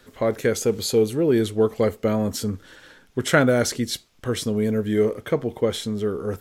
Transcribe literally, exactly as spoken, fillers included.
podcast episodes really is work-life balance, and we're trying to ask each person that we interview a couple questions or, or